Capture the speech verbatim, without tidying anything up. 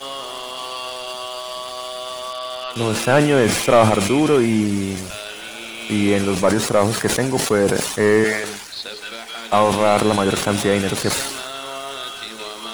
No, este año es trabajar duro y, y en los varios trabajos que tengo poder eh, ahorrar la mayor cantidad de dinero que